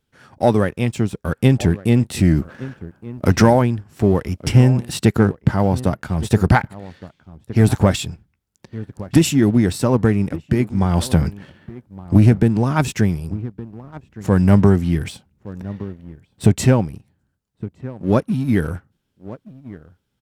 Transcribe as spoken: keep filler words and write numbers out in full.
All the right answers are entered into a drawing for a ten sticker Powwows dot com sticker pack. Here's the question. This year we are celebrating a big milestone. We have been live streaming for a number of years. So tell me, what year